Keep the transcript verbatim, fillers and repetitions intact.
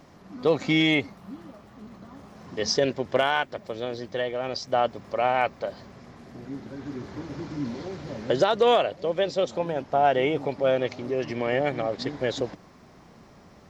Tô aqui descendo pro Prata, fazendo umas entregas lá na cidade do Prata. Isadora, tô vendo seus comentários aí, acompanhando aqui em Deus de Manhã, na hora que você começou